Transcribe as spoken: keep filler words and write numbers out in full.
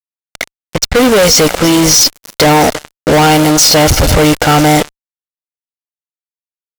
It's pretty basic. Please don't whine and stuff before you comment.